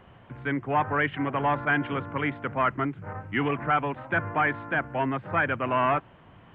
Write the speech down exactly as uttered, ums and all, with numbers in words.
In cooperation with the Los Angeles Police Department, you will travel step by step on the side of the law